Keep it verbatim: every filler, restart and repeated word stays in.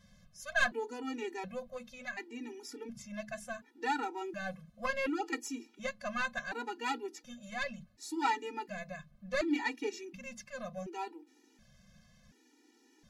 suna dogaro ne ga dokoki na addinin musulunci na ƙasa don rabon gado. Wane lokaci ya kamata a raba gado cikin iyali? Su wane magada? Don me ake jinkiri cikin rabon gado?